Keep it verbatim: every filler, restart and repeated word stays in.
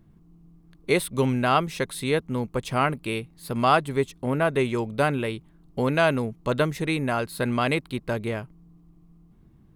ਇਸ ਗੁੰਮਨਾਮ ਸ਼ਖ਼ਸੀਅਤ ਨੂੰ ਪਛਾਣ ਕੇ ਸਮਾਜ ਵਿੱਚ ਉਨ੍ਹਾਂ ਦੇ ਯੋਗਦਾਨ ਲਈ ਉਨ੍ਹਾਂ ਨੂੰ ਪਦਮ ਸ਼੍ਰੀ ਨਾਲ ਸਨਮਾਨਿਤ ਕੀਤਾ ਗਿਆ।